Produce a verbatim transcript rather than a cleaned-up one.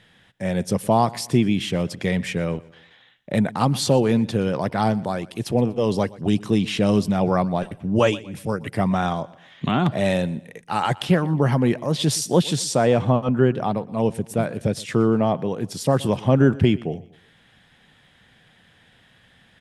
and it's a Fox T V show. It's a game show. And I'm so into it. Like, I'm like, it's one of those like weekly shows now where I'm like waiting for it to come out. Wow. And I, I can't remember how many, let's just, let's just say a hundred. I don't know if it's that, if that's true or not, but it's, it starts with a hundred people.